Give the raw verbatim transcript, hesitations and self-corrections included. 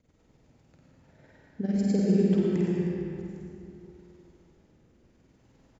настя в ютубе